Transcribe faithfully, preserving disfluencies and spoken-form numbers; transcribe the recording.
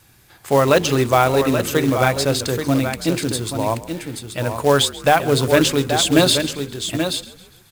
for allegedly violating the Freedom of Access to Clinic Entrances Law. And of course, that was eventually dismissed.